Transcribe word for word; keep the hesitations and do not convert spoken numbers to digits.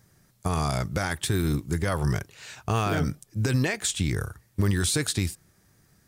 uh, back to the government. Um, yeah. The next year, when you're sixty,